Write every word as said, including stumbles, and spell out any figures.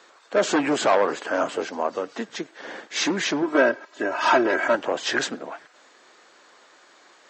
다 선주 사월을 태양서 좀하다 뒤직 십십배 할래 한토 지겠습니다.